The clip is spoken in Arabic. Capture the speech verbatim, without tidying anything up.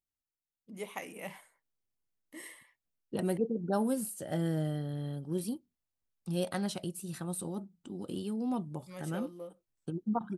دي حقيقة. لما جيت اتجوز آه، جوزي، هي انا شقتي خمس اوض وايه ومطبخ، ما شاء تمام. الله. المطبخ